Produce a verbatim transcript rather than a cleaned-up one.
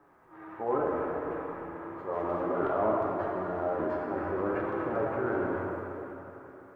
for it. So I'm going to put it out. I'm just going to make the electric connector and